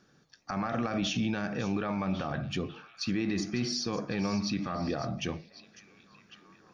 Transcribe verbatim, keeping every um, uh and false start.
Amarla vicina è un gran vantaggio, si vede spesso e non si fa viaggio.